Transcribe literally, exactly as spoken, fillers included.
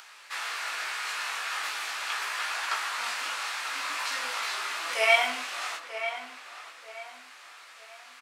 Then, then, then.